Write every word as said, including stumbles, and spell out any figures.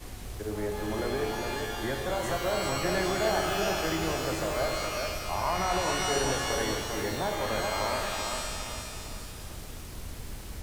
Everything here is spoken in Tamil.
திருவேற்றமுள்ளது எத்தனை சபை முதலை விட அதில் பெருகி வந்த சபை. ஆனாலும் வந்து குறை இருக்கு. என்ன குறை?